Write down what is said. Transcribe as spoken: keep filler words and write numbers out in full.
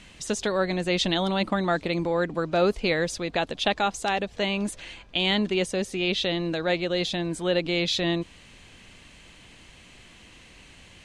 sister organization, Illinois Corn Marketing Board, we're both here. So we've got the checkoff side of things and the association, the regulations, litigation.